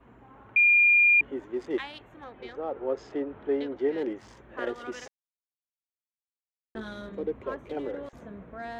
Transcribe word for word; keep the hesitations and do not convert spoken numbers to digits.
His visit, Azad was seen playing journalist as he sat for the clock cameras.